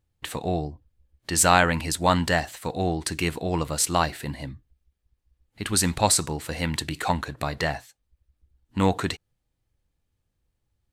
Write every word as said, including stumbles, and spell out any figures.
for all, desiring his one death for all to give all of us life in him. It was impossible for him to be conquered by death, nor could